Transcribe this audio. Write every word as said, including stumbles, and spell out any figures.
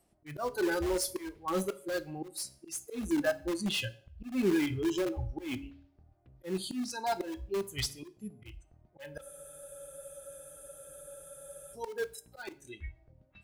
Without an atmosphere, once the flag moves, it stays in that position, giving the illusion of waving. And here's another interesting tidbit. When the folded tightly,